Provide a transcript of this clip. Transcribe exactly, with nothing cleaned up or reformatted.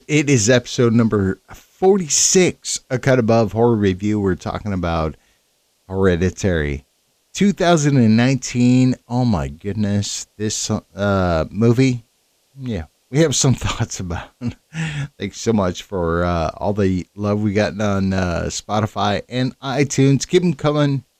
It is episode number forty-six, A Cut Above Horror Review. We're talking about Hereditary. two thousand nineteen, oh my goodness, this uh, movie, yeah, we have some thoughts about. Thanks so much for uh, all the love we gotten on uh, Spotify and iTunes. Keep them coming.